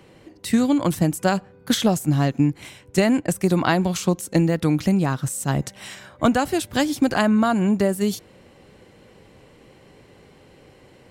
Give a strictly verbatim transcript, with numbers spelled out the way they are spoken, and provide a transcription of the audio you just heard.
Türen und Fenster geschlossen halten, denn es geht um Einbruchschutz in der dunklen Jahreszeit. Und dafür spreche ich mit einem Mann, der sich